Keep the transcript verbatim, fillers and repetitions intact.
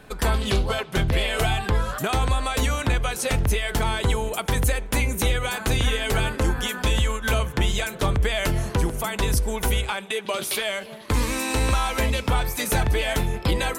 Come you well prepared and no mama you never shed tear, cause you have to set things year after year and you give the youth love beyond compare. You find the school fee and the bus fare. Mmm, already pops disappear in a